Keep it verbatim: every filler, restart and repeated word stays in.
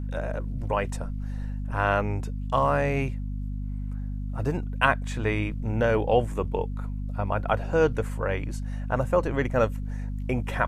uh, writer, and I I didn't actually know of the book. Um, I'd, I'd heard the phrase, and I felt it really kind of encapsulated